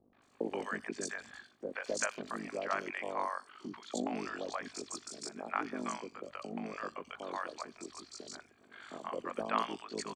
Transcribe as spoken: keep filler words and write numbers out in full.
Overconsidered that stems from him driving a car whose owner's license was suspended. Not his own, but the owner of the car's license was suspended. Uh, Brother Donald was killed